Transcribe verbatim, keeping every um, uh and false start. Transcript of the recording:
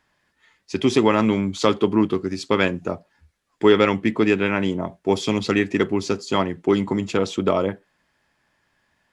Se tu stai guardando un salto brutto che ti spaventa, puoi avere un picco di adrenalina, possono salirti le pulsazioni, puoi incominciare a sudare,